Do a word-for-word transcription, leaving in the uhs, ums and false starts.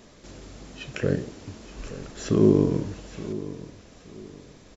should try so so